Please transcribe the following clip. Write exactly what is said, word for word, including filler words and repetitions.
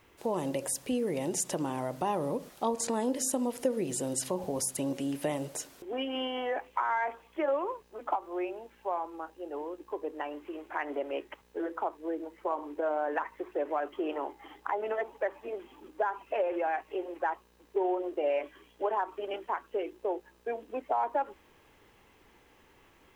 Poor and experienced Tamara Barrow outlined some of the reasons for hosting the event. We are still recovering from, you know, the covid nineteen pandemic, recovering from the Latisse volcano. And, you know, especially that area in that zone there would have been impacted. So we, we thought of